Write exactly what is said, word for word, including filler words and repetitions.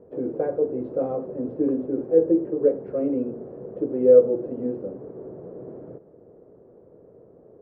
to faculty, staff and students who have had the correct training to be able to use them.